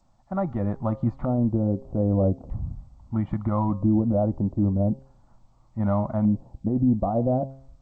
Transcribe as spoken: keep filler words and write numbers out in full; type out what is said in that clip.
And I get it, like he's trying to say like we should go do what Vatican two meant, you know, and maybe by that